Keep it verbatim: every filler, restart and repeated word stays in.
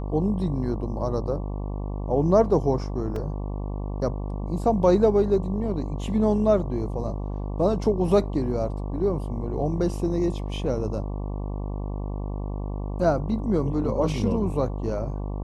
Onu dinliyordum arada. Ha, onlar da hoş böyle. Ya insan bayıla bayıla dinliyor da iki bin onlar diyor falan. Bana çok uzak geliyor artık, biliyor musun? Böyle on beş sene geçmiş ya arada. Ya bilmiyorum, böyle Allah aşırı Allah. uzak ya.